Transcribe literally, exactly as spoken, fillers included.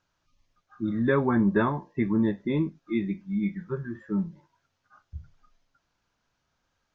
Yella wanda tignatin ideg yegdel usu-nni.